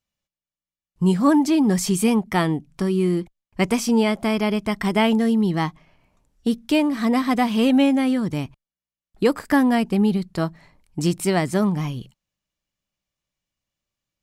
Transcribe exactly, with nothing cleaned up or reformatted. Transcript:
日本人の自然観という私に与えられた課題の意味は、一見甚だ平明なようで、よく考えてみると実は存外